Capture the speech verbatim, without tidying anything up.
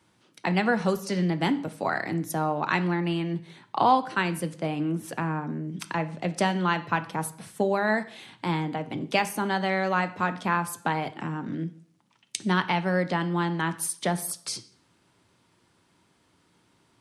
I've never hosted an event before, and so I'm learning all kinds of things. Um, I've I've done live podcasts before, and I've been guests on other live podcasts, but um, not ever done one that's just